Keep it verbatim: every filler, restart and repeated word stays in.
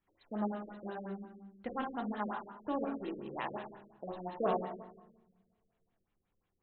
det fanns sådana här storfilmer och sådana